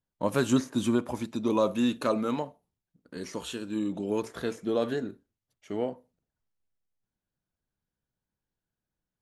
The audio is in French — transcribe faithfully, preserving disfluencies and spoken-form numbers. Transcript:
En fait, juste, je vais profiter de la vie calmement et sortir du gros stress de la ville. Tu vois?